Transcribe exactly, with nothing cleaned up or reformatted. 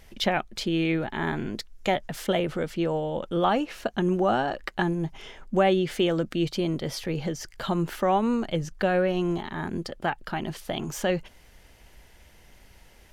reach out to you and get a flavour of your life and work and where you feel the beauty industry has come from, is going, and that kind of thing. So